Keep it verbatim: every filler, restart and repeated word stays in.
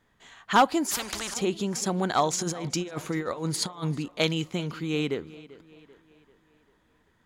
How can simply taking someone else's idea for your own song be anything creative?